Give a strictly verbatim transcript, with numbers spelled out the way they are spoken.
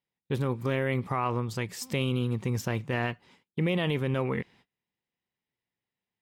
There's no glaring problems like staining and things like that. You may not even know what you're